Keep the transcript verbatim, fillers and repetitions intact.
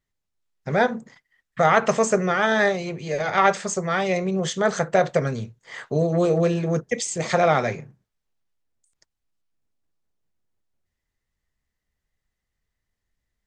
تمام. فقعدت افصل معاه، يبقى قعد فصل معايا يمين وشمال، خدتها ب ثمانين، و- و- وال- والتبس حلال عليا.